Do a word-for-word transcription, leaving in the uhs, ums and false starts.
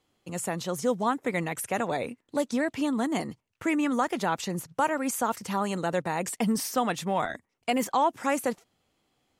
essentials you'll want for your next getaway, like European linen, premium luggage options, buttery soft Italian leather bags, and so much more. And is all priced at